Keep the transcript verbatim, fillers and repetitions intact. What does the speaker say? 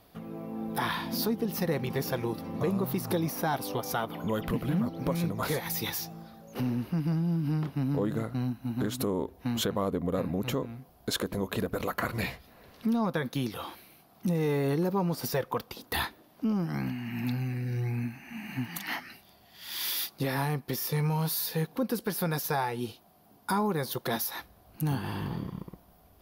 Ah, soy del Ceremi de Salud. Vengo a fiscalizar su asado. No hay problema, pase nomás. Gracias. Oiga, ¿esto se va a demorar mucho? Es que tengo que ir a ver la carne. No, tranquilo. Eh, la vamos a hacer cortita. Ya, empecemos. ¿Cuántas personas hay ahora en su casa? Ah.